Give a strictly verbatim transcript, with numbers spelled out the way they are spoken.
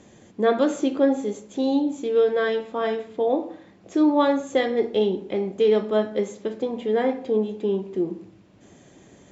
Number sequence is T zero nine five four two one seven A and date of birth is fifteen July twenty twenty two